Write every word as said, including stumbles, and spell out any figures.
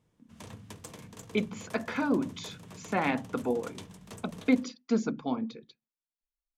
"It's a coat," said the boy, a bit disappointed.